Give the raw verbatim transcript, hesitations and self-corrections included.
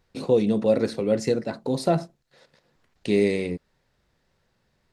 hijo y no poder resolver ciertas cosas que